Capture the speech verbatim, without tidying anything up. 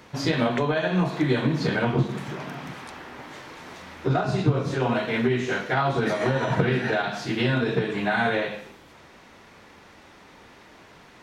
Insieme al governo scriviamo insieme la Costituzione. La situazione che invece a causa della guerra fredda si viene a determinare